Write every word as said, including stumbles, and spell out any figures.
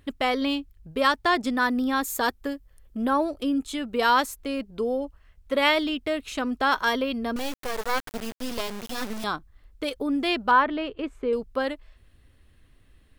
पैह्‌लें ब्याह्ता जनानियां सत्त, नौ इंच व्यास ते दो, त्रै लीटर क्षमता आह्‌ले नमें करवा खरीदी लैंदियां हियां ते उं'दे बाह्‌रले हिस्से उप्पर